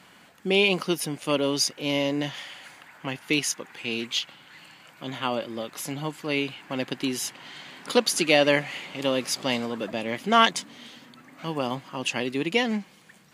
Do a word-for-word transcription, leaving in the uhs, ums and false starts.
may include some photos in my Facebook page on how it looks, and hopefully when I put these clips together it'll explain a little bit better. If not, oh well, I'll try to do it again.